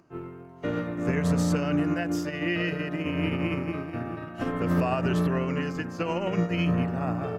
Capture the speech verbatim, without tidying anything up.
There's a son in that city. The Father's throne is its only light.